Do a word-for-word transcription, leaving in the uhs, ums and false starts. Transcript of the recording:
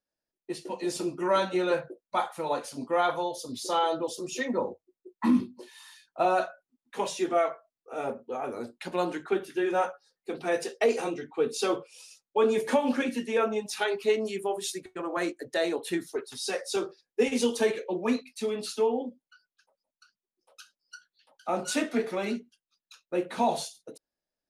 is put in some granular backfill, like some gravel, some sand, or some shingle. uh, costs you about uh, I don't know, a couple hundred quid to do that, compared to eight hundred quid. So when you've concreted the onion tank in, you've obviously got to wait a day or two for it to set. So these will take a week to install. And typically, they cost